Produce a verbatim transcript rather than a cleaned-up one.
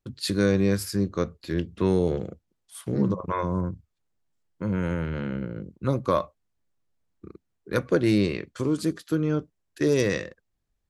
どっちがやりやすいかっていうと、そうだうん。な。うーん。なんか、やっぱり、プロジェクトによって、